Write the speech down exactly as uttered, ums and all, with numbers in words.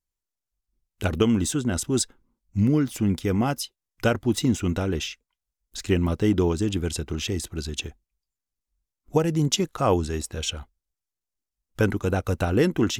Dar Domnul Iisus ne-a spus, mulți sunt chemați, dar puțini sunt aleși. Scrie în Matei douăzeci, versetul șaisprezece. Oare din ce cauză este așa? Pentru că dacă talentul și